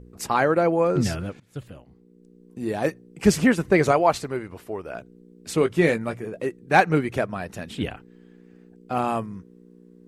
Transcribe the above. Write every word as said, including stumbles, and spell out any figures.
tired I was. No, that was the film. Yeah, because here's the thing: is I watched the movie before that, so again, like it, that movie kept my attention. Yeah. Um,